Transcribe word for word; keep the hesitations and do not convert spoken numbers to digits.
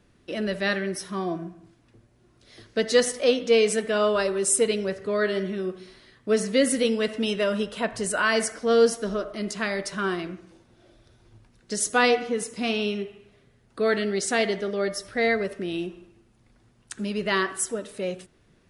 in the veterans' home. But just eight days ago, I was sitting with Gordon, who was visiting with me, though he kept his eyes closed the entire time. Despite his pain, Gordon recited the Lord's Prayer with me. Maybe that's what faith